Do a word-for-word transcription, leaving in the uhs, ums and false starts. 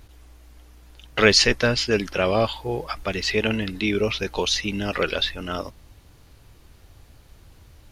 Recetas del trabajo aparecieron en libros de cocina relacionados.